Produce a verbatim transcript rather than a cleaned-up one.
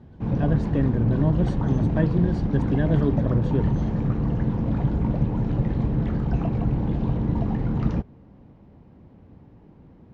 Dades tendre de noves en les pàgines destinades a observacions.